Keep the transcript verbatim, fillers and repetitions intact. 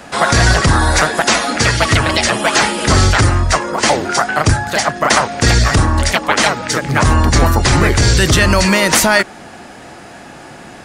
The gentleman type.